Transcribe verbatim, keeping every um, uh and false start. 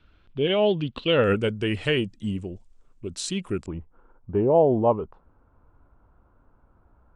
They all declare that they hate evil, but secretly, they all love it.